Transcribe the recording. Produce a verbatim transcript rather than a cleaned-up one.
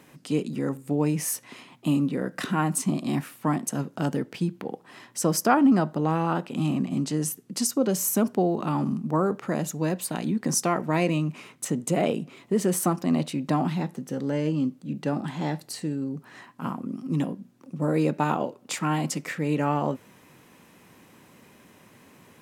get your voice and your content in front of other people. So starting a blog and, and just, just with a simple um, WordPress website, you can start writing today. This is something that you don't have to delay, and you don't have to, um, you know, worry about trying to create all